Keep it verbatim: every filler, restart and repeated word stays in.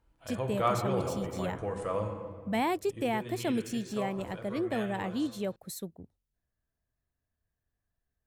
Jidda ya kashe macijiya. Bayajidda ya kashe macijiya ne a garin Daura a rijiyar Kusugu.